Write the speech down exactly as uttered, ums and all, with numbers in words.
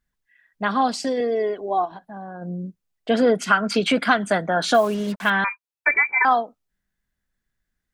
然后是我嗯，就是长期去看诊的兽医，他要